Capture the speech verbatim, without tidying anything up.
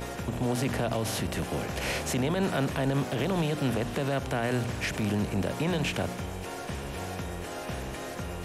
und Musiker aus Südtirol. Sie nehmen an einem renommierten Wettbewerb teil, spielen in der Innenstadt